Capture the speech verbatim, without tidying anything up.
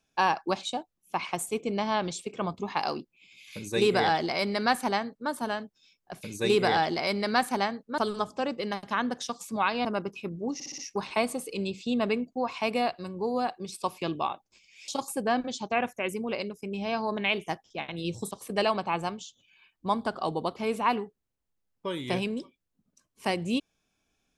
وحشه، فحسيت انها مش فكره مطروحه قوي. زي ليه بقى؟ ايه لان مثلا مثلا زي ليه ايه بقى؟ لان مثلا فلنفترض انك عندك شخص معين ما بتحبوش وحاسس ان في ما بينكم حاجه من جوه مش صافيه لبعض. الشخص ده مش هتعرف تعزمه لانه في النهايه هو من عيلتك، يعني يخص الشخص ده لو ما تعزمش مامتك او باباك هيزعلوا. طيب فاهمني؟ فدي